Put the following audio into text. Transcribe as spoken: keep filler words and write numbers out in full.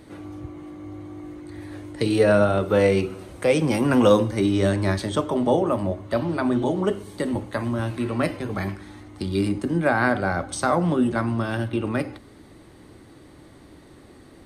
Thì uh, về cái nhãn năng lượng thì uh, nhà sản xuất công bố là một phẩy năm mươi tư lít trên một trăm ki lô mét cho các bạn. Thì vậy thì tính ra là sáu mươi lăm ki lô mét.